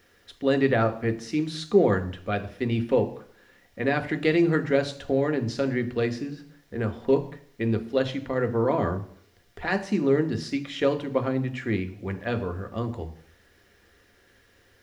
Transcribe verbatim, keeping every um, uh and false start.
Splendid outfit seems scorned by the finny folk, and after getting her dress torn in sundry places, and a hook in the fleshy part of her arm, Patsy learned to seek shelter behind a tree whenever her uncle